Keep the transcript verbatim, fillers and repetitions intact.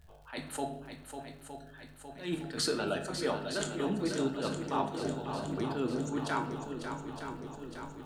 hạnh phúc, hạnh phúc, hạnh phúc, hạnh phúc. Đây thực sự là lời phát biểu rất đúng với tư tưởng bảo thủ của Tổng Bí thư Nguyễn Phú Trọng.